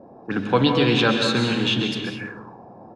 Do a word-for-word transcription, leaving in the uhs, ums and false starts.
C'est le premier dirigeable semi-rigide expérimenté.